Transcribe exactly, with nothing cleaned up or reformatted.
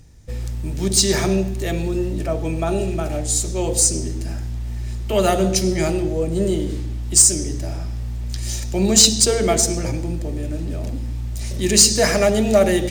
무지함 때문이라고 막 말할 수가 없습니다. 또 다른 중요한 원인이 있습니다. 본문 십 절 말씀을 한번 보면은요, 이르시되 하나님 나라의